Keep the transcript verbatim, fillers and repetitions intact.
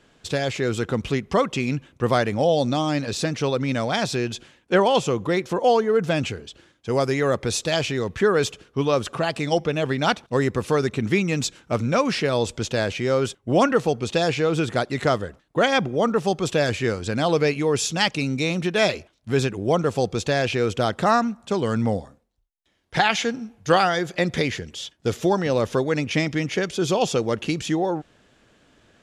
Pistachios are a complete protein, providing all nine essential amino acids. They're also great for all your adventures. So whether you're a pistachio purist who loves cracking open every nut, or you prefer the convenience of no-shells pistachios, Wonderful Pistachios has got you covered. Grab Wonderful Pistachios and elevate your snacking game today. Visit wonderful pistachios dot com to learn more. Passion, drive, and patience. The formula for winning championships is also what keeps your